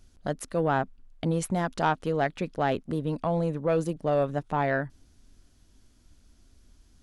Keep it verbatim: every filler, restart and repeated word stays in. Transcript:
Let's go up." And he snapped off the electric light, leaving only the rosy glow of the fire.